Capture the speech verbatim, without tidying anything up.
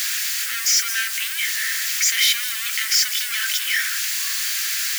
Sloppy, sashimi, and sukiyaki.